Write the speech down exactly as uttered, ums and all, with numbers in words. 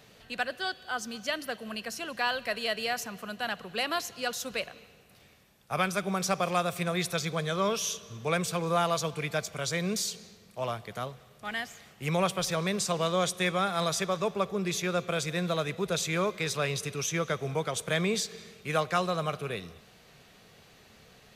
I per a tot, els mitjans de comunicació local que dia a dia s'enfronten a problemes i els superen. Abans de començar a parlar de finalistes i guanyadors, volem saludar les autoritats presents. Hola, què tal? Bones. I molt especialment Salvador Esteve en la seva doble condició de president de la Diputació, que és la institució que convoca els premis, i d'alcalde de Martorell.